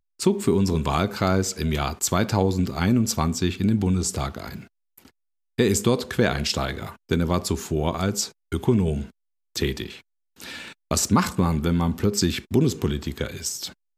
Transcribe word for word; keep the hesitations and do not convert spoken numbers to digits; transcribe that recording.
zog für unseren Wahlkreis im Jahr zweitausendeinundzwanzig in den Bundestag ein. Er ist dort Quereinsteiger, denn er war zuvor als Ökonom tätig. Was macht man, wenn man plötzlich Bundespolitiker ist?